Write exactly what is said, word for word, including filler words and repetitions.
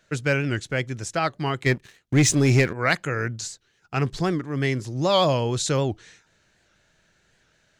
better than expected. The stock market recently hit records. Unemployment remains low. So